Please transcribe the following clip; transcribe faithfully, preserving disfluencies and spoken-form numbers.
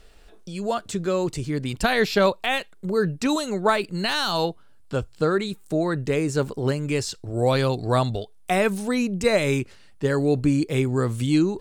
You want to go to hear the entire show, and we're doing right now the thirty-four Days of Lingus Royal Rumble. Every day there will be a review